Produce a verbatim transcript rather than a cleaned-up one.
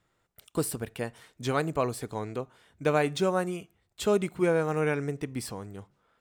Questo perché Giovanni Paolo secondo dava ai giovani ciò di cui avevano realmente bisogno,